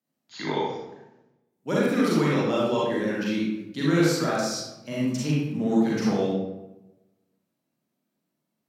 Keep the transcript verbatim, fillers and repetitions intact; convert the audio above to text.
Cool. What if there was a way to level up your energy, get rid of stress, and take more control?